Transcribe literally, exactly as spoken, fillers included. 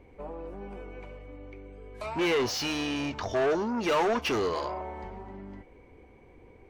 面昔同游者，